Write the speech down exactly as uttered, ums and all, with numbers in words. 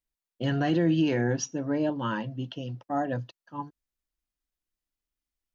In later years the rail line became part of Tacoma.